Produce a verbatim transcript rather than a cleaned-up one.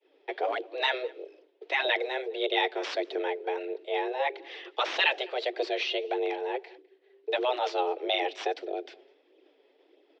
hogy nem, tényleg nem bírják azt, hogy tömegben élnek. Azt szeretik, hogyha közösségben élnek, de van az a mérce, tudod.